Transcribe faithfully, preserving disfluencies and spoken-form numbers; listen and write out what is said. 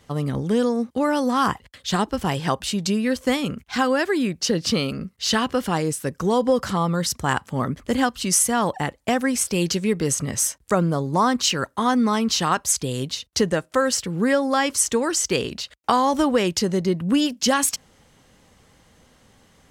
Selling a little or a lot, Shopify helps you do your thing, however you cha-ching. Shopify is the global commerce platform that helps you sell at every stage of your business. From the launch your online shop stage to the first real-life store stage, all the way to the did we just